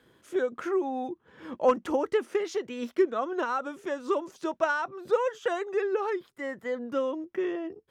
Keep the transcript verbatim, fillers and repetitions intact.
für Crew. Und tote Fische, die ich genommen habe für Sumpfsuppe, haben so schön geleuchtet im Dunkeln.